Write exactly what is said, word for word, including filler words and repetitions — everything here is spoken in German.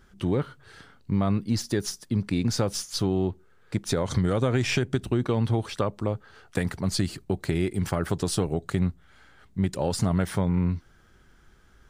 durch. Man ist jetzt im Gegensatz zu, gibt es ja auch mörderische Betrüger und Hochstapler, denkt man sich, okay, im Fall von der Sorokin, mit Ausnahme von